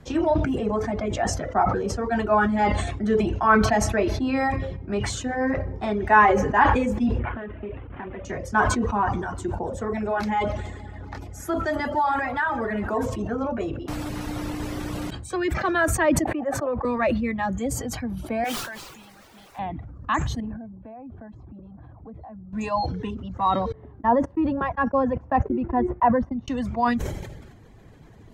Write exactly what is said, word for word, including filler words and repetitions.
you won't be able to digest it properly. So we're gonna go on ahead and do the arm test right here. Make sure, and guys, that is the perfect temperature. It's not too hot and not too cold. So we're gonna go on ahead, slip the nipple on right now, and we're gonna go feed the little baby. So we've come outside to feed this little girl right here. Now this is her very first feeding with me, and actually her very first feeding with a real baby bottle. Now this feeding might not go as expected because ever since she was born,